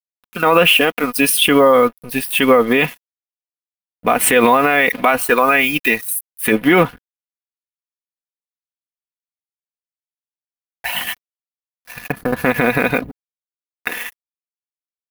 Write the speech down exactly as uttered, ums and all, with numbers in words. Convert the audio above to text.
Final da Champions, não sei se chegou a, não sei se chegou a ver. Barcelona, Barcelona e Inter. Você viu?